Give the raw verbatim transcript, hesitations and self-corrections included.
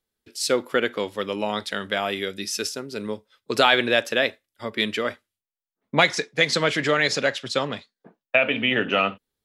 It's so critical for the long-term value of these systems, and we'll we'll dive into that today. I hope you enjoy. Mike, thanks so much for joining us at Experts Only. Happy to be here, John.